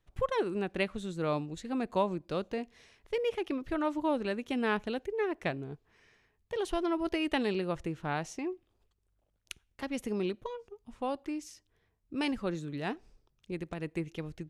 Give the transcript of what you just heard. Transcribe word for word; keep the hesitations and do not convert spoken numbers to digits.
Πού να, να τρέχω στους δρόμους, είχαμε COVID τότε, δεν είχα και με ποιον να βγω, δηλαδή και να ήθελα, τι να έκανα. Τέλος πάντων, οπότε ήταν λίγο αυτή η φάση. Κάποια στιγμή λοιπόν ο Φώτης μένει χωρίς δουλειά, γιατί παραιτήθηκε από αυτή